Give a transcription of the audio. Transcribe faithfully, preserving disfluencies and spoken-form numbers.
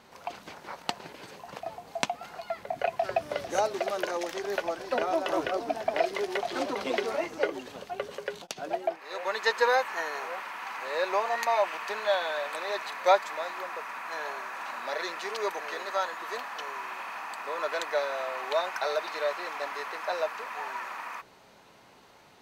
Boni jajjabat eh loon amma butin nani jibbachu ma yomba marrin jiru yo bokkenni faan dufin loon agan ga waan qallabi jiraate indandeetin qallabdu